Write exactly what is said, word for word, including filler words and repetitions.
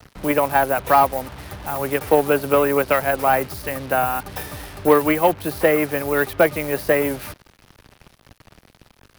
we don't have that problem. Uh, we get full visibility with our headlights, and uh, we're, we hope to save, and we're expecting to save